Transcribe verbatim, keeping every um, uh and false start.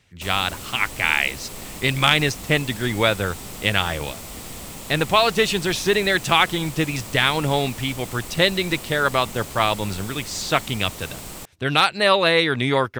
John Hawkeyes in minus ten degree weather in Iowa. And the politicians are sitting there talking to these down-home people, pretending to care about their problems and really sucking up to them. They're not in L A or New York